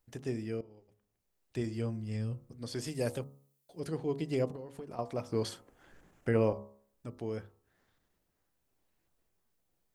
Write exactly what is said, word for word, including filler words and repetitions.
¿Te, te dio, te dio miedo? No sé si ya está. Otro juego que llegué a probar fue el Outlast dos, pero no pude.